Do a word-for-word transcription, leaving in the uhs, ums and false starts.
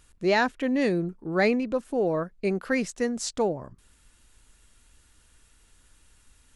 The afternoon, rainy before, increased in storm.